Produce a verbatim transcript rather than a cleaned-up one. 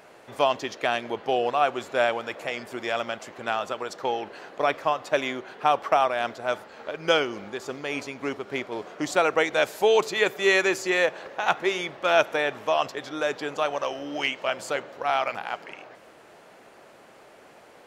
Vantage Gang were born. I was there when they came through the Elementary Canal, is that what it's called? But I can't tell you how proud I am to have known this amazing group of people who celebrate their fortieth year this year. Happy birthday, Advantage legends. I want to weep. I'm so proud and happy.